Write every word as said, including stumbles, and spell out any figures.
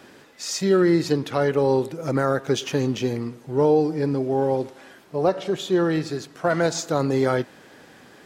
series entitled America's Changing Role in the World. The lecture series is premised on the idea